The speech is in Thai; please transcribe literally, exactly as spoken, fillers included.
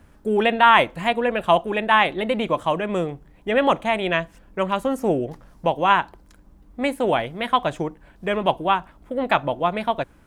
กูเล่นได้ถ้าให้กูเล่นเป็นเขากูเล่นได้เล่นได้ดีกว่าเขาด้วยมึงยังไม่หมดแค่นี้นะรองเท้าส้นสูงบอกว่าไม่สวยไม่เข้ากับชุดเดินมาบอกว่าผู้กำกับบอกว่าไม่เข้ากับ